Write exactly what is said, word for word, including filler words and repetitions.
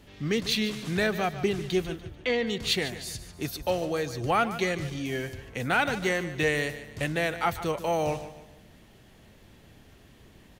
Michi never been given any chance. It's always one game here, another game there, and then after all,